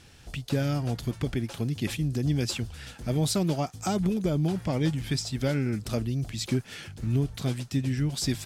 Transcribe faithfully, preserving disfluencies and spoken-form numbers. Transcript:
Picard entre pop électronique et film d'animation. Avant ça, on aura abondamment parlé du festival Travelling puisque notre invité du jour, c'est